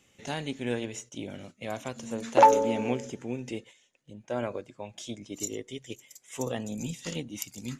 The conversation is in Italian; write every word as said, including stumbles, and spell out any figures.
I metalli che lo rivestivano e aveva fatto saltare via in molti punti l'intonaco di conchiglie, di detriti foraminiferi e di sedimenti